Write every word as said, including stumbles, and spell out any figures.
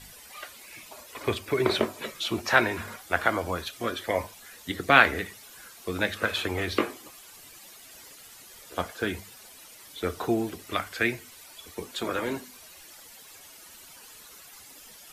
plus putting some, some tannin, like hammer what it's, what it's for. You could buy it, but the next best thing is black tea. So cooled black tea. So put two of them in.